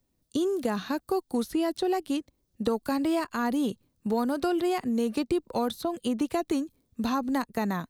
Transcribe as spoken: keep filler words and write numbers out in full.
ᱤᱧ ᱜᱟᱦᱟᱠ ᱠᱚ ᱠᱩᱥᱤ ᱟᱪᱚ ᱞᱟᱹᱜᱤᱫ ᱫᱳᱠᱟᱱ ᱨᱮᱭᱟᱜ ᱟᱹᱨᱤ ᱵᱚᱱᱚᱫᱚᱞ ᱨᱮᱭᱟᱜ ᱱᱮᱜᱮᱴᱤᱵᱷ ᱚᱨᱥᱚᱝ ᱤᱫᱤ ᱠᱟᱛᱮᱧ ᱵᱷᱟᱵᱽᱱᱟᱜ ᱠᱟᱱᱟ ᱾